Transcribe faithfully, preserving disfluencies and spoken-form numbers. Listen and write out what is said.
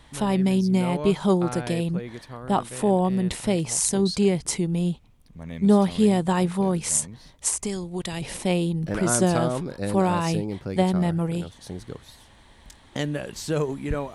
if I may ne'er behold again that form and face so dear to me, nor hear thy voice, still would I fain and preserve Tom, for I, I their memory. And uh, so, you know,